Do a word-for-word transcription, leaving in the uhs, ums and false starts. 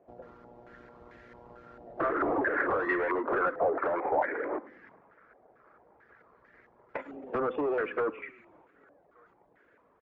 We'll see you there, Coach.